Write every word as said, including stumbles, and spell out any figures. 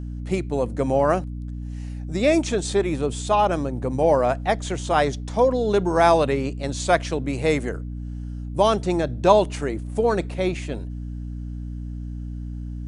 people of Gomorrah. The ancient cities of Sodom and Gomorrah exercised total liberality in sexual behavior, vaunting adultery, fornication,